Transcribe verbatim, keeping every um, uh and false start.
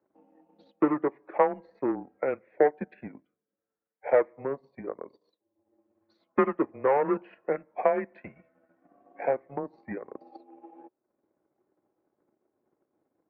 Spirit of counsel and fortitude, have mercy on us. Spirit of knowledge and piety, have mercy on us.